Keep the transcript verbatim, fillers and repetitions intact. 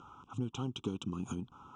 have no time to go to my own